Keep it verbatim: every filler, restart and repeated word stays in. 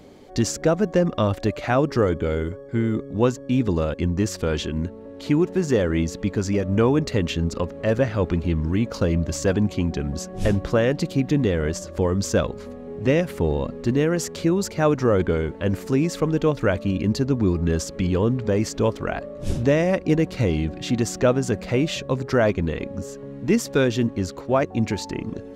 discovered them after Khal Drogo, who was eviler in this version, killed Viserys because he had no intentions of ever helping him reclaim the Seven Kingdoms and planned to keep Daenerys for himself. Therefore, Daenerys kills Khal Drogo and flees from the Dothraki into the wilderness beyond Vaes Dothrak. There, in a cave, she discovers a cache of dragon eggs. This version is quite interesting.